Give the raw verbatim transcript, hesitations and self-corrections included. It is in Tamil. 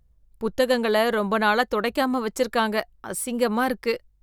புத்தகங்கள ரொம்ப நாளா துடைக்காம வச்சிருக்காங்க, அசிங்கமா இருக்கு.